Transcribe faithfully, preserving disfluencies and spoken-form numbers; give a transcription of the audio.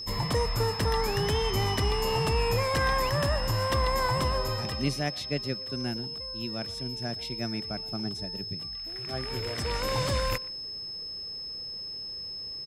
అగ్ని సాక్షిగా చెప్తున్నాను, ఈ వర్షం సాక్షిగా మీ పర్ఫార్మెన్స్ అదిరిపోయింది.